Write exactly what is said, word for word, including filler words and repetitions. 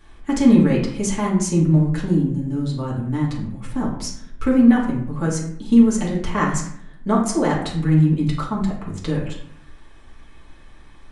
At any rate, his hands seemed more clean than those of either Manton or Phelps, proving nothing because he was at a task not so apt to bring him into contact with dirt.